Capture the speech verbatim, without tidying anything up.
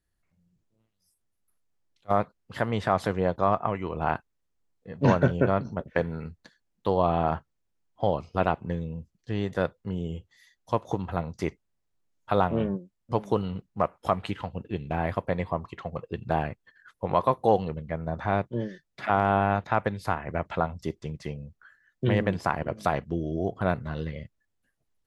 ก็ถ้ามีชาวเซเวียก็เอาอยู่ละตัวนี้ก็เหมือนเป็นตัวโหดระดับหนึ่งที่จะมีควบคุมพลังจิตพลังอืมควบคุมแบบความคิดของคนอื่นได้เข้าไปในความคิดของคนอื่นได้ผมว่าก็โกงอยู่เหมือนกันนะถ้าอืมถ้าถ้าเป็นสายแบบพลังจิตจริงๆไม่ใช่อืมเป็นสายแบบสายบู๊ขนาดนั้นเลย